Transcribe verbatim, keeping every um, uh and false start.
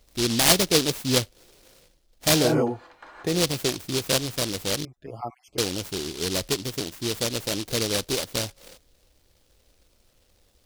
Det er mig, der går ind og siger, hallo, hallo. Den her person siger sådan og sådan og sådan, det er ham, vi skal undersøge, eller den person siger sådan og sådan, kan det være derfor,